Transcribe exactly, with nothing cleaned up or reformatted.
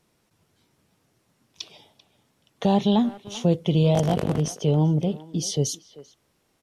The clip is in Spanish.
Carla fue criada por este hombre y su esposa.